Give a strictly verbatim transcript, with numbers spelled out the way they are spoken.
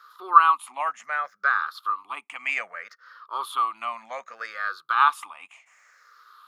four-ounce largemouth bass from Lake Kameawait, also known locally as Bass Lake.